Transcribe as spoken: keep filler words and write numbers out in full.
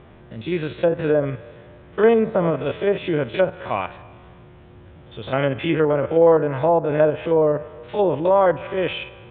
And Jesus said to them, "Bring some of the fish you have just caught." So Simon Peter went aboard and hauled the net ashore, full of large fish,